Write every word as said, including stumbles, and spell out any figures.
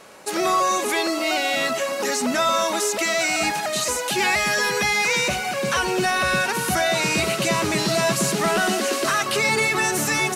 Moving in, there's no escape. She's killing me, I'm not afraid. Got me left sprung, I can't even think